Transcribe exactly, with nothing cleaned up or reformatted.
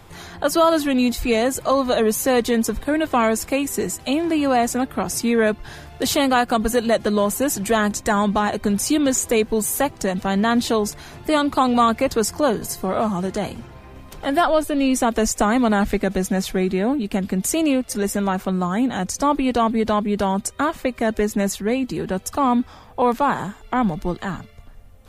as well as renewed fears over a resurgence of coronavirus cases in the U S and across Europe. The Shanghai Composite led the losses, dragged down by a consumer staples sector and financials. The Hong Kong market was closed for a holiday. And that was the news at this time on Africa Business Radio. You can continue to listen live online at w w w dot africa business radio dot com or via our mobile app.